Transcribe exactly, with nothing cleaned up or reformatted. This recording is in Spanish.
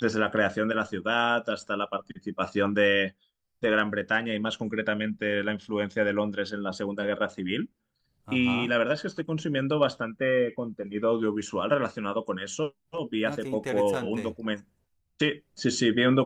desde la creación de la ciudad hasta la participación de, de Gran Bretaña y más concretamente la influencia de Londres en la Segunda Guerra Civil. Ajá. Y la verdad es que estoy consumiendo bastante contenido audiovisual relacionado con eso. Vi hace ah, poco un documental. Sí, sí, sí, vi un